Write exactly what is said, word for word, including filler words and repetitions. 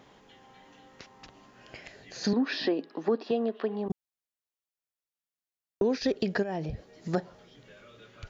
Слушай, вот я не понимаю. Тоже играли в...